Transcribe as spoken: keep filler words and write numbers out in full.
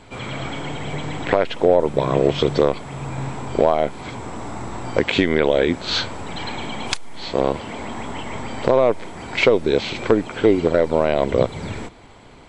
plastic water bottles that the wife accumulates. So thought I'd show this. It's pretty cool to have around. Uh,